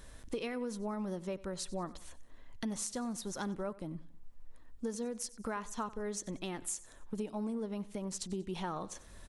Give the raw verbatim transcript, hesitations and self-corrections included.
The air was warm with a vaporous warmth, and the stillness was unbroken. Lizards, grasshoppers, and ants were the only living things to be beheld.